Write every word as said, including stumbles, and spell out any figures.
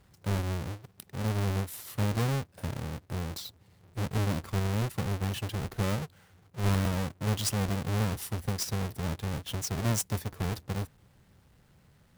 um, level of freedom and, and in, in the economy for innovation to occur, while legislating enough for things to move the right direction. So it is difficult, but